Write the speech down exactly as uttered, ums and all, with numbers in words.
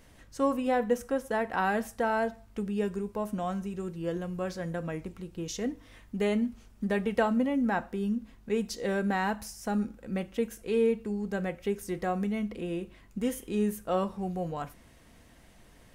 So we have discussed that R star to be a group of non-zero real numbers under multiplication. Then the determinant mapping, which uh, maps some matrix A to the matrix determinant A, this is a homomorph.